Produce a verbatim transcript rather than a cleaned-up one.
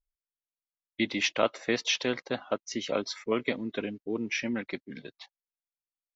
Wie die Stadt feststellte, hat sich als Folge unter dem Boden Schimmel gebildet.